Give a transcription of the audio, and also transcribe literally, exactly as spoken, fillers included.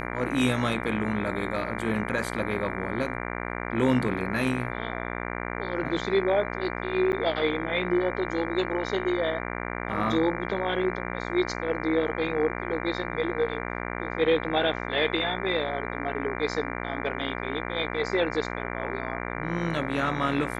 और ईएमआई पे लोन लगेगा, जो इंटरेस्ट लगेगा वो अलग, लोन तो लेना ही है। और दूसरी बात है कि ईएमआई लिया तो जॉब के भरोसे लिया है, हाँ जॉब तुम्हारी तुमने स्विच कर दी और कहीं और की लोकेशन मिल गई तो फिर तुम्हारा फ्लैट यहाँ पे है और तुम्हारी लोकेशन काम करने की कहीं पे है, कैसे एडजस्ट कर पाओगे वहाँ पे? हम्म, अब यहाँ मान लो